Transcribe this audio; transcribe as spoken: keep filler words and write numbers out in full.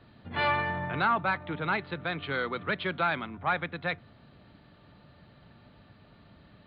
And now back to tonight's adventure with Richard Diamond, private detective.